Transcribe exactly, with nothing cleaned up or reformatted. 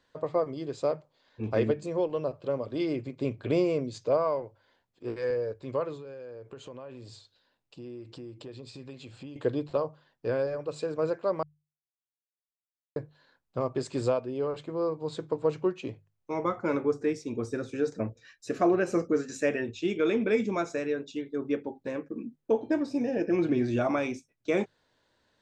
pra família, sabe? Aí vai Entendi. desenrolando a trama ali, vi- tem crimes e tal, é, tem vários é, personagens que, que, que a gente se identifica ali e tal. É, é uma das séries mais aclamadas. Dá uma pesquisada aí, eu acho que vo- você pode curtir. Oh, bacana, gostei sim, gostei da sugestão. Você falou dessas coisas de série antiga, eu lembrei de uma série antiga que eu vi há pouco tempo, pouco tempo assim, né? Tem uns meses já, mas que é